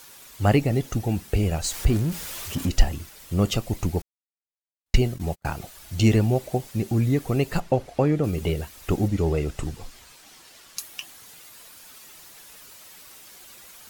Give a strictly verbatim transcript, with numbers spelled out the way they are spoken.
Mariga ne tugo mpira Spain gi Italy. Nochako tugo tin mokalo. Diere moko ne olieko ne ka ok oyudo medela to obiro weyo tugo.